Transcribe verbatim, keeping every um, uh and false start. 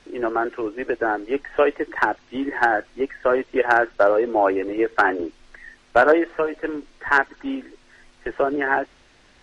اینو من توضیح بدم. یک سایت تبدیل هست، یک سایتی هست برای معاینه فنی. برای سایت تبدیل کسانی هست